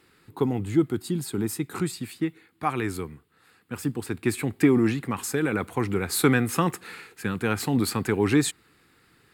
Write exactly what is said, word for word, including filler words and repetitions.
Comment Dieu peut-il se laisser crucifier par les hommes ? Merci pour cette question théologique, Marcel, à l'approche de la Semaine Sainte. C'est intéressant de s'interroger sur